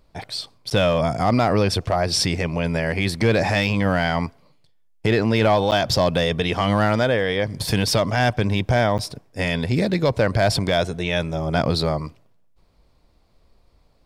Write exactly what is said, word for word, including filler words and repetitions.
So I'm not really surprised to see him win there. He's good at hanging around. He didn't lead all the laps all day, but he hung around in that area. As soon as something happened, he pounced. And he had to go up there and pass some guys at the end, though, and that was um